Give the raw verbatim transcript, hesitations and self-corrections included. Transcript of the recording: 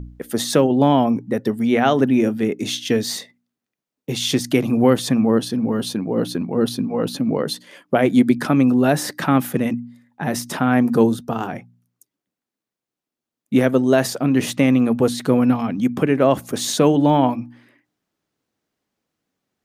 for so long that the reality of it is just, it's just getting worse and worse and worse and worse and worse and worse and worse, right? You're becoming less confident as time goes by. You have a less understanding of what's going on. You put it off for so long